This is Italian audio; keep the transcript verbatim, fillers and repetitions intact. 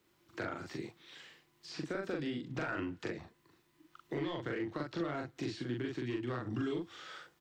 Si tratta di Dante, un'opera in quattro atti sul libretto di Edouard Bleu,